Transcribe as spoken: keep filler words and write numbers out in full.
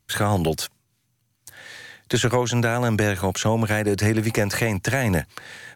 is gehandeld. Tussen Roosendaal en Bergen op Zoom rijden het hele weekend geen treinen.